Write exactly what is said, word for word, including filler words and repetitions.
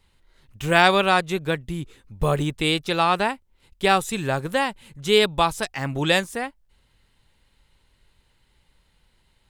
Driver अज्ज गड्डी बड़ी तेज चला दा ऐ। क्या उस्सी लगदा ऐ जे एह् बस्स ऐंबुलैंस ऐ?